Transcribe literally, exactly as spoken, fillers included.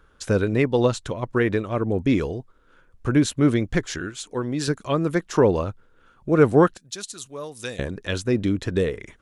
that enable us to operate an automobile, produce moving pictures, or music on the Victrola would have worked just as well then as they do today.